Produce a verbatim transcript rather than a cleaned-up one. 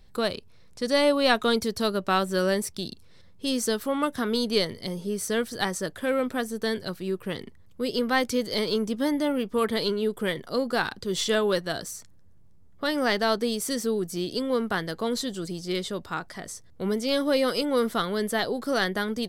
Great. Today we are going to talk about Zelensky. He is a former comedian and he serves as the current president of Ukraine. We invited an independent reporter in Ukraine, Olga, to share with us. 欢迎来到第四十五集英文版的公视主题职业秀 Podcast。我们今天会用英文访问在乌克兰当地